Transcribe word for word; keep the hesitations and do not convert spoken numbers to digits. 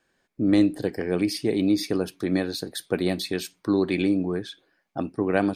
Mentre que Galícia inicia les primeres experiències plurilingües amb programes